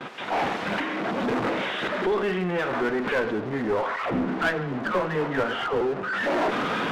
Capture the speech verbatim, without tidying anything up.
Originaire de l'État de New York, Aimee Cornelia Shaw